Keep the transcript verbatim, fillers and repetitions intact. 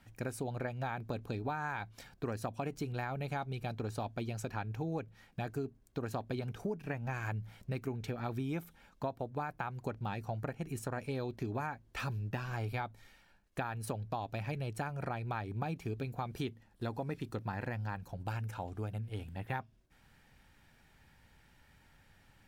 กระทรวงแรงงานเปิดเผยว่าตรวจสอบข้อเท็จจริงแล้วนะครับมีการตรวจสอบไปยังสถานทูตนะคือตรวจสอบไปยังทูตแรงงานในกรุงเทลอาวีฟก็พบว่าตามกฎหมายของประเทศอิสราเอลถือว่าทำได้ครับการส่งต่อไปให้นายจ้างรายใหม่ไม่ถือเป็นความผิดแล้วก็ไม่ผิดกฎหมายแรงงานของบ้านเขาด้วยนั่นเองนะครับ